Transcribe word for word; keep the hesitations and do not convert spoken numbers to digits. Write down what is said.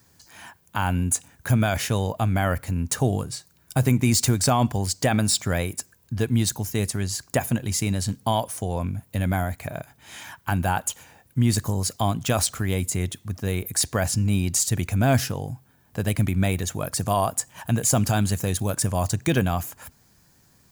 and commercial American tours. I think these two examples demonstrate that musical theatre is definitely seen as an art form in America, and that musicals aren't just created with the express needs to be commercial, that they can be made as works of art, and that sometimes if those works of art are good enough,